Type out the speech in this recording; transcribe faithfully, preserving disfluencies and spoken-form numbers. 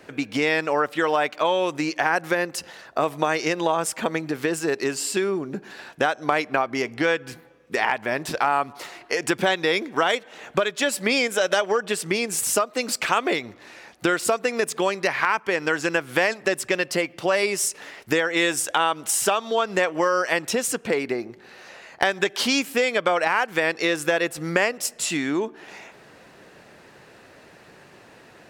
begin, or if you're like, oh, the advent of my in-laws coming to visit is soon, that might not be a good advent, um, it, depending, right? But it just means, uh, that word just means something's coming. There's something that's going to happen. There's an event that's going to take place. There is um, someone that we're anticipating. And the key thing about Advent is that it's meant to